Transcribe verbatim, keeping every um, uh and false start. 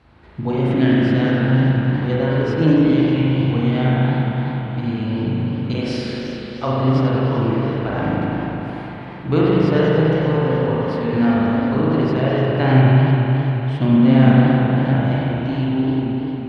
Voy a finalizar, voy a dar el siguiente, ya que voy a eh, es a utilizar los móviles de parámetros. Voy a utilizar este tipo de reportes, voy a utilizar el estándar, sombreado, ejecutivo,